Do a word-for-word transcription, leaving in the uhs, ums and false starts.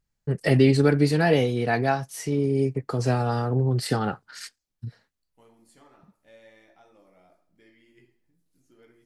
E devi supervisionare i ragazzi, che cosa, come funziona? Come funziona? Eh, allora, devi supervisare.